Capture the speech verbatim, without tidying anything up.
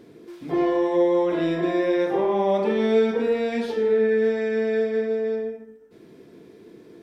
nous libérant du péché.